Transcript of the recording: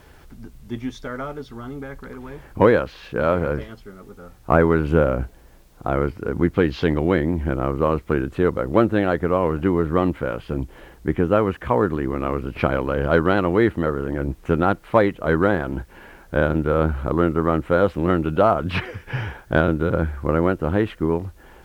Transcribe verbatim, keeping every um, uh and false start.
Did you start out as a running back right away? Oh yes, yeah. I, answer it with a I was, uh, I was. Uh, we played single wing, and I was always played a tailback. One thing I could always do was run fast, and because I was cowardly when I was a child, I, I ran away from everything, and to not fight, I ran, and uh, I learned to run fast and learned to dodge. And uh, when I went to high school,